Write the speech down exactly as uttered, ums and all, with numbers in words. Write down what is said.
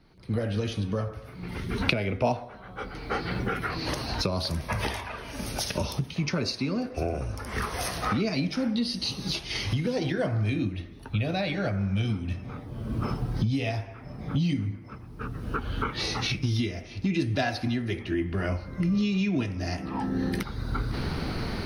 Congratulations, bro. Can I get a paw? It's awesome. Oh, did you try to steal it? Yeah, you tried to just... You got... You're a mood. You know that? You're a mood. Yeah. You. Yeah. You just bask in your victory, bro. You, you win that.